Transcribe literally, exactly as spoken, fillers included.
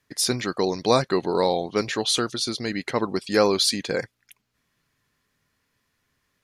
Cylindrical and black overall, ventral surfaces may be covered with yellow setae.